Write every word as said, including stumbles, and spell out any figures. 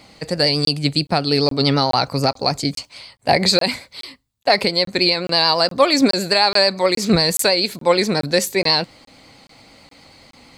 teda jej niekde vypadli, lebo nemala ako zaplatiť. Takže také nepríjemné, ale boli sme zdravé, boli sme safe, boli sme v destinácii.